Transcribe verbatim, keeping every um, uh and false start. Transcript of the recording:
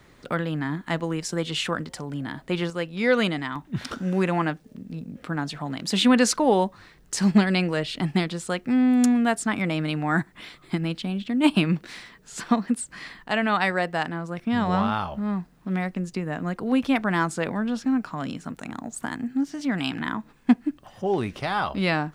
or Lena, I believe. So they just shortened it to Lena. They just like, you're Lena now. We don't want to pronounce your whole name. So she went to school to learn English, and they're just like, mm, that's not your name anymore. And they changed your name. So it's, I don't know. I read that and I was like, yeah, well, wow. well Americans do that. I'm like, well, we can't pronounce it. We're just going to call you something else then. This is your name now. Holy cow. Yeah.